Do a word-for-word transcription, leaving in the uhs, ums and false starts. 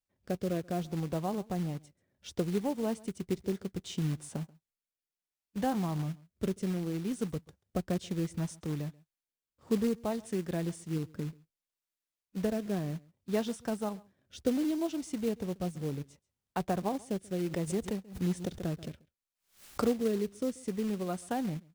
которая каждому давала понять, что в его власти теперь только подчиниться. «Да, мама», – протянула Элизабет, покачиваясь на стуле. Худые пальцы играли с вилкой. «Дорогая, я же сказал, что мы не можем себе этого позволить», – оторвался от своей газеты мистер Такер. Круглое лицо с седыми волосами